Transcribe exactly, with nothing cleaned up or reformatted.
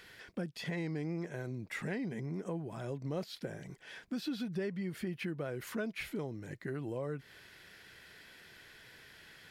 by taming and training a wild Mustang. This is a debut feature by French filmmaker Lord